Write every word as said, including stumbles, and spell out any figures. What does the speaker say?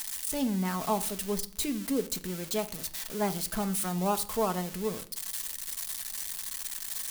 Thing now offered was too good to be rejected, let it come from what quarter it would.